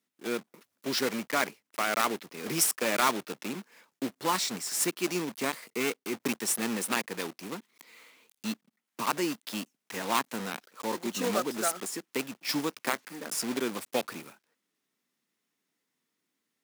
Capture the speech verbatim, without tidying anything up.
пожарникари. Това е работата им. Риска е работата им. Уплашени са. Всеки един от тях е, е притеснен, не знае къде отива. И падайки телата на хора, които чуват, не могат да, да спасят, те ги чуват как да се удрят в покрива.